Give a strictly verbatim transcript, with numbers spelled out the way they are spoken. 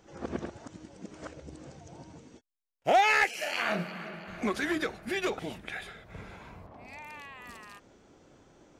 Ну ты видел? Видел? О, блядь.